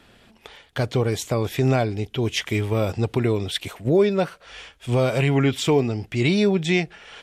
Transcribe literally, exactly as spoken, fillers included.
которая стала финальной точкой в наполеоновских войнах, в революционном периоде.